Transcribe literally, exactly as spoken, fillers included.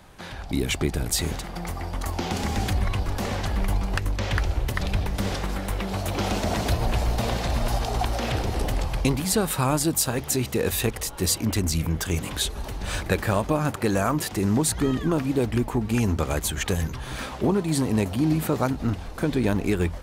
wie er später erzählt. In dieser Phase zeigt sich der Effekt des intensiven Trainings. Der Körper hat gelernt, den Muskeln immer wieder Glykogen bereitzustellen. Ohne diesen Energielieferanten könnte Jan-Erik